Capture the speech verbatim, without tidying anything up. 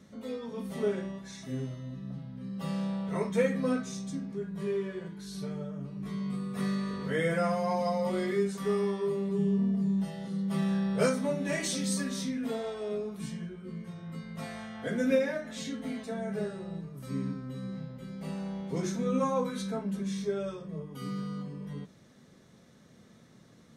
the affliction. Don't take much to predict, son, the way it always goes. 'Cause one day she says she loves you, and the next she'll be tired of you. Push will always come to shove.